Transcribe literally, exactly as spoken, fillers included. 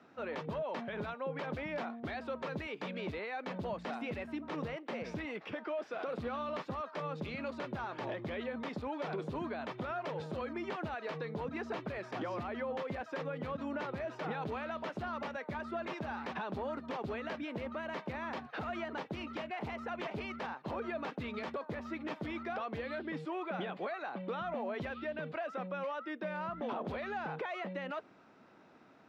¡Oh, es la novia mía! Me sorprendí y miré a mi esposa. ¡Si eres imprudente! Sí, ¿qué cosa? Torció los ojos y nos sentamos. Es que ella es mi sugar. ¿Tu sugar? ¡Claro! Soy millonaria, tengo diez empresas y ahora yo voy a ser dueño de una de esas. Mi abuela pasaba de casualidad. Amor, tu abuela viene para acá. Oye, Martín, ¿quién es esa viejita? Oye, Martín, ¿esto qué significa? También es mi sugar. ¿Mi abuela? Claro, ella tiene empresa, pero a ti te amo. ¿Abuela? ¡Cállate, no!